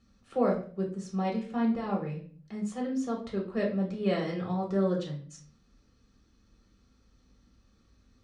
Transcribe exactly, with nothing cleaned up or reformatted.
forth with this mighty fine dowry, and set himself to equip Medea in all diligence.